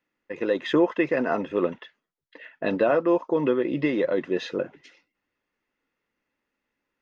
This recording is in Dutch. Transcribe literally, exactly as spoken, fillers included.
gelijksoortig en aanvullend. En daardoor konden we ideeën uitwisselen.